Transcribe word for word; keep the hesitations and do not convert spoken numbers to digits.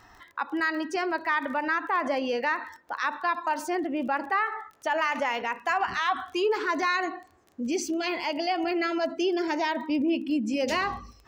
अपना नीचे में कार्ड बनाता जाइएगा तो आपका परसेंट भी बढ़ता चला जाएगा। तब आप तीन हज़ार जिस महीने अगले महीना में तीन हज़ार पी वी कीजिएगा